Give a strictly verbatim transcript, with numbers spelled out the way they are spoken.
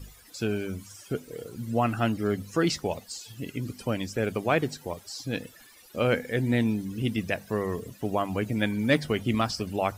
to one hundred free squats in between instead of the weighted squats. Uh, and then he did that for for one week, and then the next week he must have like